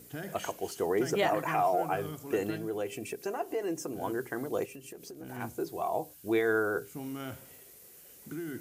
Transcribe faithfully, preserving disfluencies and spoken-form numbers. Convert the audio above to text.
a couple stories yeah. about how I've been in relationships, and I've been in some longer term relationships in the past as well, where